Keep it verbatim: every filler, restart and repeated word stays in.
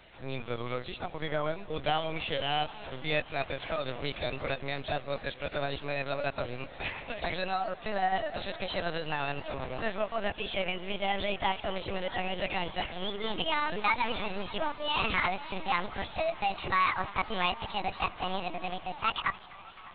nim gdzieś tam pobiegałem. Udało mi się raz wbiec na te schody w weekend, akurat miałem czas, bo też pracowaliśmy w laboratorium. Także no tyle, troszeczkę się rozeznałem, co mogę. Też było po zapisie, więc wiedziałem, że i tak to musimy wyciągnąć do końca. Ja zdarza mi się w siłowni, ale stwierdziłam, kurczę, to jest chyba ostatnie moje takie doświadczenie, żeby zrobić to tak, a